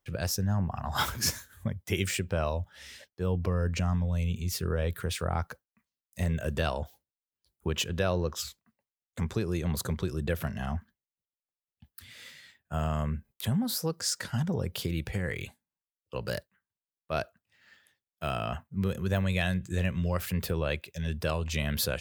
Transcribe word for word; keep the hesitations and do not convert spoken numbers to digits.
of S N L monologues like Dave Chappelle, Bill Burr, John Mulaney, Issa Rae, Chris Rock, and Adele, which Adele looks completely, almost completely different now. Um, she almost looks kind of like Katy Perry a little bit, but uh, then we got, then it morphed into like an Adele jam session